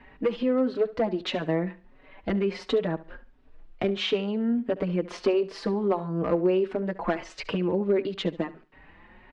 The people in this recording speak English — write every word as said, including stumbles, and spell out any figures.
The heroes looked at each other, and they stood up, and shame that they had stayed so long away from the quest came over each of them.